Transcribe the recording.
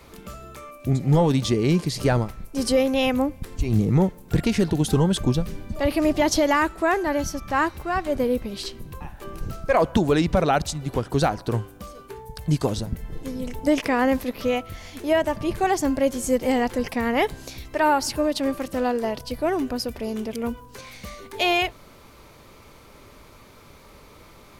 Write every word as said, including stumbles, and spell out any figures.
un nuovo D J che si chiama D J Nemo. D J Nemo. Perché hai scelto questo nome, scusa? Perché mi piace l'acqua, andare sott'acqua a vedere i pesci. Però tu volevi parlarci di qualcos'altro. Sì. Di cosa? Di, del cane, perché io da piccola ho sempre desiderato il cane, però siccome c'è mio fratello allergico non posso prenderlo. E